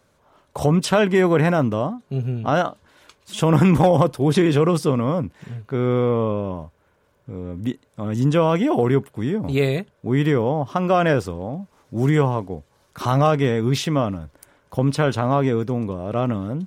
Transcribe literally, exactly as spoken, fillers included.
검찰 개혁을 해난다. 음흠. 아, 저는 뭐 도저히 저로서는 음. 그, 그 미, 어, 인정하기 어렵고요. 예. 오히려 한간에서 우려하고 강하게 의심하는 검찰 장악의 의도인가라는